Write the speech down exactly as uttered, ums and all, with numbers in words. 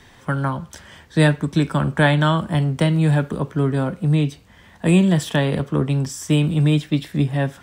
for now. So you have to click on try now, and then you have to upload your image. Again, let's try uploading the same image which we have